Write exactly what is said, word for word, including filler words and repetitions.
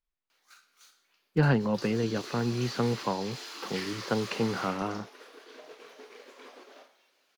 一係我畀你入返醫生房同醫生傾下呀